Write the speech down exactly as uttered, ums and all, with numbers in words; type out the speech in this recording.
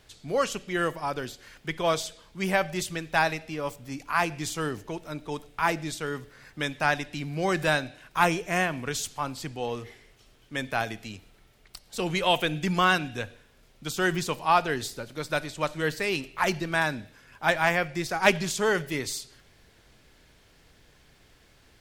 more superior of others because we have this mentality of the I deserve, quote-unquote, I deserve mentality more than I am responsible mentality. So we often demand the service of others that's because that is what we are saying. I demand. I, I have this. I deserve this.